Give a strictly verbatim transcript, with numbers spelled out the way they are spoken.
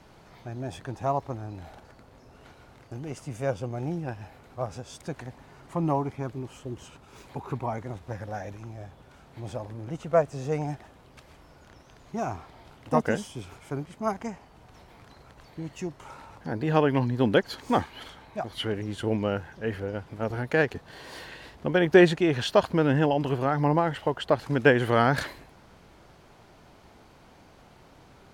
waar je mensen kunt helpen en de meest diverse manieren waar ze stukken van nodig hebben of soms ook gebruiken als begeleiding uh, om er zelf een liedje bij te zingen. Ja, dat okay. is dus filmpjes maken, YouTube. Ja, die had ik nog niet ontdekt. Nou, ja. Dat is weer iets om uh, even naar te gaan kijken. Dan ben ik deze keer gestart met een heel andere vraag, maar normaal gesproken start ik met deze vraag.